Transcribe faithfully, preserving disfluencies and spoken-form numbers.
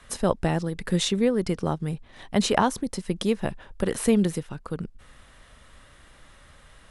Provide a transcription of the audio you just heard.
I felt badly because she really did love me, and she asked me to forgive her, but it seemed as if I couldn't.